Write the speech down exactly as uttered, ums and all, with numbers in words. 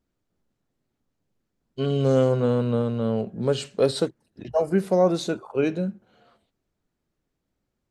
Não, não, não, não. Mas essa, já ouvi falar dessa corrida.